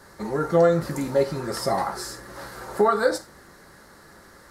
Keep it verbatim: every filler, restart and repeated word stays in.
we're going to be making the sauce. For this,